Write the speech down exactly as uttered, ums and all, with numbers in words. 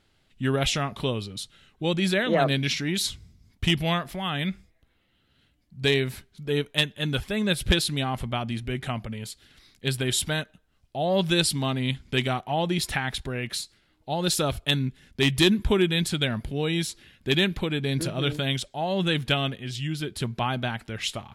your restaurant closes. Well, these airline yep. industries, people aren't flying. They've they've and, and the thing that's pissing me off about these big companies is they've spent all this money, they got all these tax breaks, all this stuff, and they didn't put it into their employees. They didn't put it into mm-hmm. other things. All they've done is use it to buy back their stock.